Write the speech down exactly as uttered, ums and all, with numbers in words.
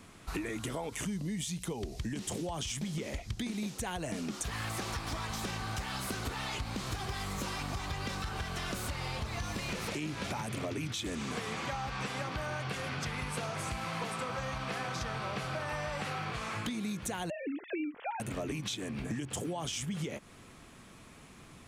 Les grands crus musicaux, le trois juillet, Billy Talent. Et Bad Religion. Billy Talent, Bad Religion, le trois juillet.